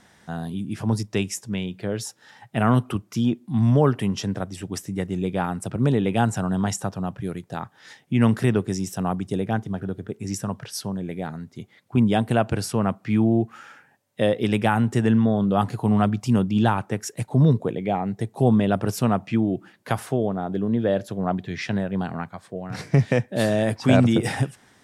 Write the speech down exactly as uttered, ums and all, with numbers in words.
uh, i, i famosi tastemakers, erano tutti molto incentrati su questa idea di eleganza. Per me l'eleganza non è mai stata una priorità. Io non credo che esistano abiti eleganti, ma credo che esistano persone eleganti. Quindi anche la persona più eh, elegante del mondo, anche con un abitino di latex, è comunque elegante, come la persona più cafona dell'universo con un abito di Chanel rimane una cafona. eh, quindi certo.